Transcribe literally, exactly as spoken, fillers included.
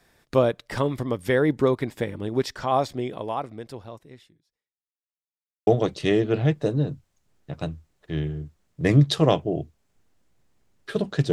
but come from a very broken family, which caused me a lot of mental health issues. 뭔가 계획을 할 때는 약간 그 냉철하고 표독해져